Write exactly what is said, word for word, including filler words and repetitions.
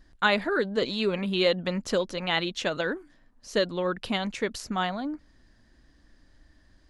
"I heard that you and he had been tilting at each other," said Lord Cantrip, smiling.